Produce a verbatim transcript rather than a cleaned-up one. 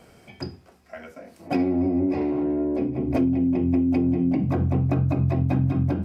kind of thing.